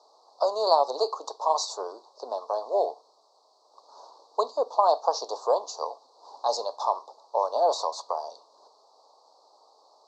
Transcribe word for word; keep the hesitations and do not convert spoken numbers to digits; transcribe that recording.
only allow the liquid to pass through the membrane wall. When you apply a pressure differential, as in a pump or an aerosol spray,